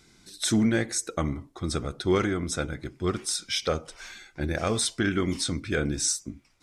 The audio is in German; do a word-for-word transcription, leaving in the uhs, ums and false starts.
Zunächst am Konservatorium seiner Geburtsstadt eine Ausbildung zum Pianisten.